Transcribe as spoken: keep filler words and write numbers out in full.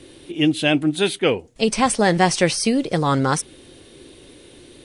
in San Francisco. A Tesla investor sued Elon Musk